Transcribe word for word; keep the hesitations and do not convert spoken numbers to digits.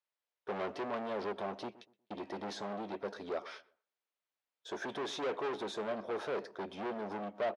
Comme un témoignage authentique, il était descendu des patriarches. Ce fut aussi à cause de ce même prophète que Dieu ne voulut pas